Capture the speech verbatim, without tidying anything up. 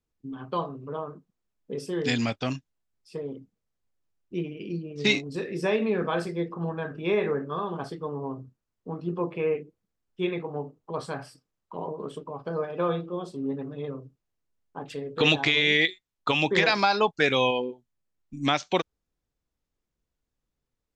matón, bro. Ese, del matón. Sí. Y, y sí. Jaime me parece que es como un antihéroe, ¿no? Así como un tipo que tiene como cosas, como su costado heroicos y viene medio H D. Como que, como pero, que era malo, pero más por